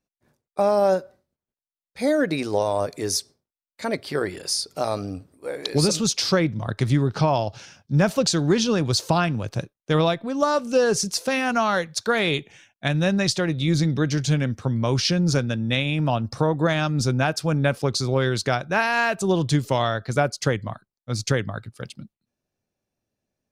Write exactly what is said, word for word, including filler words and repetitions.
Uh, parody law is kind of curious. Um, well, some... this was trademark. If you recall, Netflix originally was fine with it. They were like, we love this. It's fan art. It's great. And then they started using Bridgerton in promotions and the name on programs. And that's when Netflix's lawyers got, that's a little too far because that's trademark. That's a trademark infringement.